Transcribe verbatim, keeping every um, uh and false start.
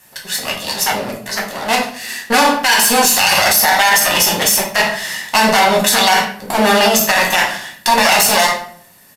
Useinkin on sanonut, että sä no pääsi jossain ajoissa ja päästelisimme sitten antaa muksella kunnon linsterit ja tuli asioita